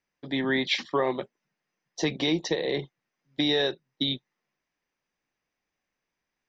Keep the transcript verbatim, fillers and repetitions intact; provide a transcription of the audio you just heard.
can be reached from Tagaytay via the